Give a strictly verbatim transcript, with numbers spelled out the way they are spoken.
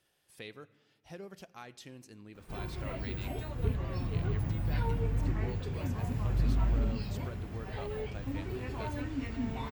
favor, head over to iTunes and leave a five-star rating. Your feedback, it means the world to us as it helps us grow and spread the word about multifamily investing.